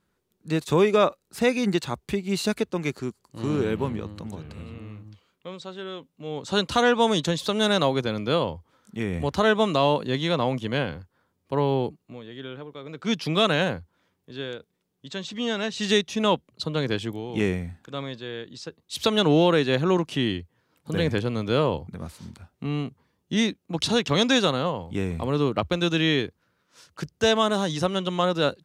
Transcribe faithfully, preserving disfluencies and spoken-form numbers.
이제 저희가 색이 이제 잡히기 시작했던 게 그 그 음. 앨범이었던 것 같아요. 음. 그럼 사실은 뭐 사실 탈 앨범은 이천십삼 년에 나오게 되는데요. 예. 뭐 탈 앨범 나오 얘기가 나온 김에 바로 뭐 얘기를 해볼까. 근데 그 중간에 이제 이천십이 년에 씨제이 튠업 선정이 되시고, 예. 그다음에 이제 십삼 년 오월에 이제 헬로 루키 선정이 네. 되셨는데요. 네, 맞습니다. 음, 이 뭐 사실 경연대회잖아요. 예. 아무래도 락 밴드들이 그때만 한 이, 삼 년 전만 해도